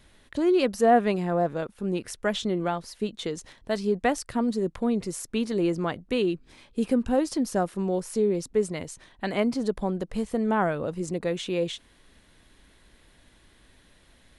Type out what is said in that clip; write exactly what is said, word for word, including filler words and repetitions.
Clearly observing, however, from the expression in Ralph's features that he had best come to the point as speedily as might be, he composed himself for more serious business, and entered upon the pith and marrow of his negotiation.